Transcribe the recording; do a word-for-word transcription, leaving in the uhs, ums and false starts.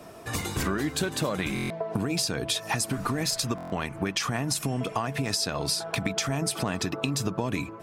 Through to Toddy. Research has progressed to the point where transformed I P S cells can be transplanted into the body